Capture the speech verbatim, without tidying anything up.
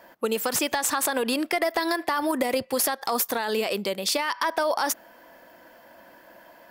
Universitas Hasanuddin kedatangan tamu dari Pusat Australia Indonesia atau